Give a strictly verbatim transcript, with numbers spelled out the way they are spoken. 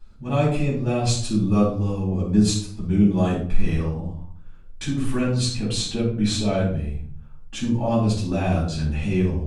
When I came last to Ludlow, amidst the moonlight pale, two friends kept step beside me, two honest lads in hail.